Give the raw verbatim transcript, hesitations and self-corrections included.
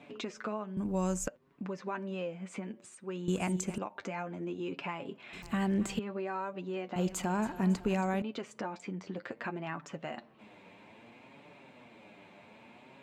Just gone was was one year since we entered lockdown in the U K, and here we are a year later, and we are only just starting to look at coming out of it.